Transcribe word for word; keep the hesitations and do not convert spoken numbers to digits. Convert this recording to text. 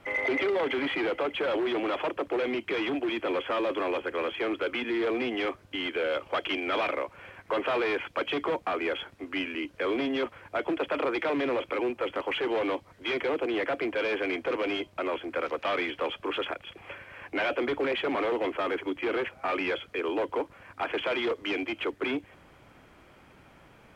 Continua el judici d'Atocha, avui amb una forta polèmica i un bullit en la sala durant les declaracions de Billy el Niño i de Joaquín Navarro. González Pacheco, alias Billy el Niño, ha contestat radicalment a les preguntes de José Bono, dient que no tenia cap interès en intervenir en els interrogatoris dels processats. Negà també conèixer Manuel González Gutiérrez, alias El Loco, a Cesario Biendicho Pri,